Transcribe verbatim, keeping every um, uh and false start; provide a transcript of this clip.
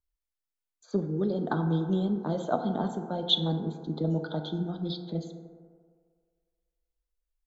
Sowohl in Armenien als auch in Aserbaidschan ist die Demokratie noch nicht fest.